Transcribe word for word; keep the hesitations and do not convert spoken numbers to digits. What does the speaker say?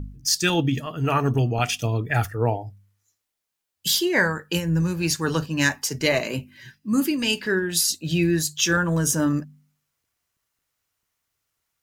still be an honorable watchdog after all. Here in the movies we're looking at today, movie makers use journalism